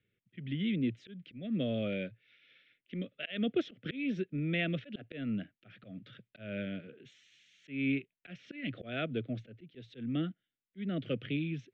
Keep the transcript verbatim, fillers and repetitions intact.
Publié une étude qui, moi, m'a... Euh, qui m'a elle m'a pas surprise, mais elle m'a fait de la peine, par contre. Euh, c'est assez incroyable de constater qu'il y a seulement une entreprise